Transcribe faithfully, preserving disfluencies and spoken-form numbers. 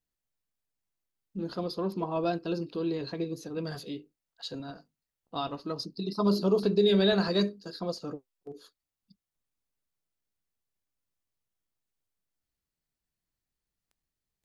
من خمس حروف؟ ما هو بقى انت لازم تقول لي الحاجه دي بنستخدمها في ايه عشان اعرف. لو سبت لي خمس حروف الدنيا مليانه حاجات خمس حروف.